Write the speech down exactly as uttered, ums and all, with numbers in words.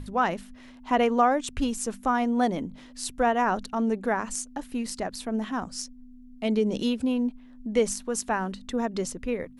His wife had a large piece of fine linen spread out on the grass a few steps from the house, and in the evening this was found to have disappeared.